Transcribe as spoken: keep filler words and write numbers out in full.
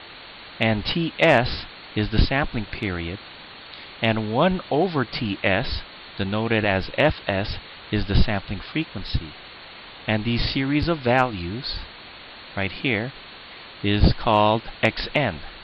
and T S is the sampling period, and one over T S, denoted as F S, is the sampling frequency. And these series of values right here is called X N.